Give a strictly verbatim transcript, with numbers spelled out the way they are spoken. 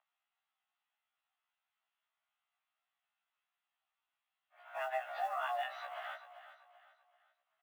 Now there's more on this.